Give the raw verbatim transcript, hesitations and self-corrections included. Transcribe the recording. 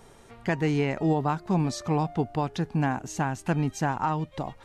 Kada je u ovakvom sklopu početna sastavnica auto,